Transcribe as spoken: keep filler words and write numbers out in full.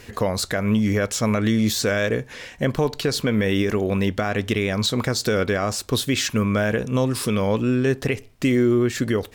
amerikanska nyhetsanalyser. En podcast med mig, Ronny Berggren, som kan stödjas på swishnummer noll sju noll trettio tjugoåtta